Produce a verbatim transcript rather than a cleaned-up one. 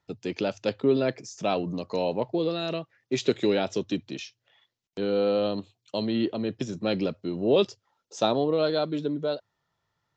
tették left tackle-nek, Stroudnak a vakoldalára, és tök jól játszott itt is. Ö, ami, ami egy picit meglepő volt, számomra legalábbis, de mivel